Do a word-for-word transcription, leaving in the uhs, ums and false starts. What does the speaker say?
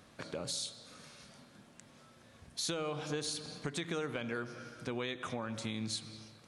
us. So this particular vendor, the way it quarantines,